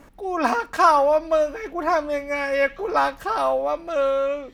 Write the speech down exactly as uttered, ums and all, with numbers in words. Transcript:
กูรักเขาว่ามึงให้กูทำยังไงอะกูรักเขาว่ามึง